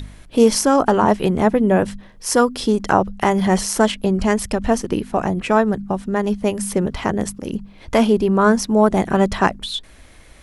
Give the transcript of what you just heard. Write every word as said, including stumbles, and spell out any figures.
He is so alive in every nerve, so keyed up, and has such intense capacity for enjoyment of many things simultaneously, that he demands more than other types.